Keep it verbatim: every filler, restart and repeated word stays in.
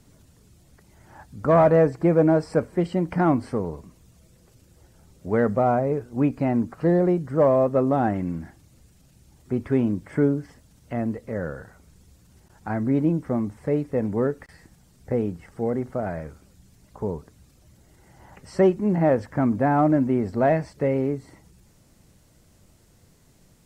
God has given us sufficient counsel whereby we can clearly draw the line between truth and error. I'm reading from Faith and Works, page forty-five. Quote, Satan has come down in these last days